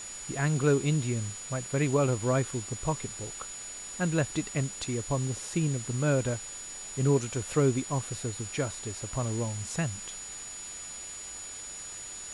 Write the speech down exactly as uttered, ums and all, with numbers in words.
The Anglo-Indian might very well have rifled the pocket-book and left it empty upon the scene of the murder in order to throw the officers of justice upon a wrong scent.